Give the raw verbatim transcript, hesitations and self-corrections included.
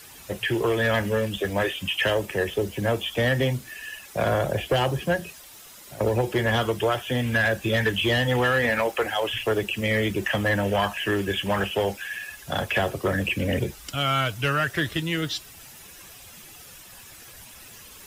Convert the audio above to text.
have two early on rooms, and licensed childcare. So it's an outstanding uh, establishment. Uh, we're hoping to have a blessing at the end of January, an open house for the community to come in and walk through this wonderful uh, Catholic learning community. Uh, Director, can you explain?